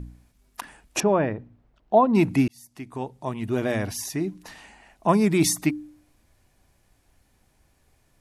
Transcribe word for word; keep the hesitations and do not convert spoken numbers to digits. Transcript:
Cioè ogni distico, ogni due versi, ogni distico